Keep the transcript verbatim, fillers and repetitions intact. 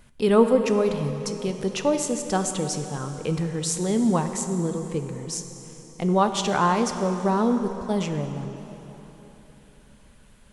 It overjoyed him to give the choicest dusters he found into her slim, waxen little fingers, and watched her eyes grow round with pleasure in them.